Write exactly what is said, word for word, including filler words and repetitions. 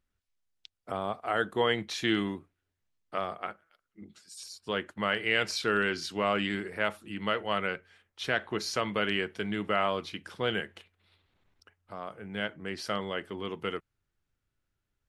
uh, are going to, uh, it's like my answer is, well, you have, you might want to check with somebody at the New Biology Clinic. Uh, and that may sound like a little bit of